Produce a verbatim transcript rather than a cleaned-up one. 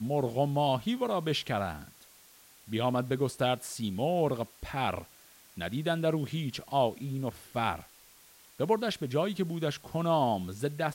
مرغ و ماهی ورا بشکرند. بیامد بگسترد سیمرغ پر، ندیدند در او هیچ آیین و فر. ببردش به جایی که بودش کنام، ز دست